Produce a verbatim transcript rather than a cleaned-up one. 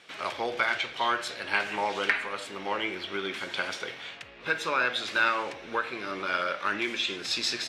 a whole batch of parts and had them all ready for us in the morning is really fantastic. Pencil Labs is now working on uh, our new machine, the C six